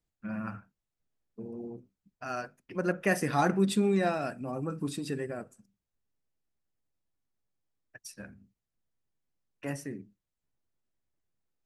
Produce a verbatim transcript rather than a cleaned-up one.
हाँ। तो आ, मतलब कैसे हार्ड पूछूं या नॉर्मल पूछूं, चलेगा आप? अच्छा। कैसे?